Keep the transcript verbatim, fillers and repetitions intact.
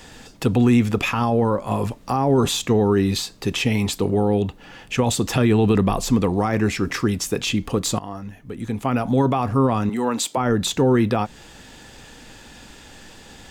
to believe the power of our stories to change the world. She'll also tell you a little bit about some of the writers' retreats that she puts on. But you can find out more about her on your inspired story dot com.